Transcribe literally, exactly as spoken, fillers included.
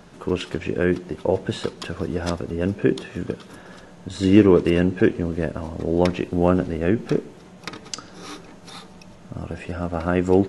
of course gives you out the opposite to what you have at the input. If you've got zero at the input, you'll get a logic one at the output. Or if you have a high voltage